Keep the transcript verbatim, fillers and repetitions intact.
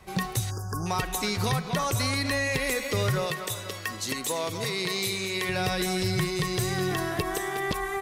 माटी घट दिने तोर जीव मिलाई।